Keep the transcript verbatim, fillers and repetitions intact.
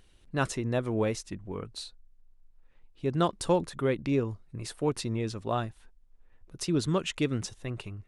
Natty never wasted words. He had not talked a great deal in his fourteen years of life, but he was much given to thinking.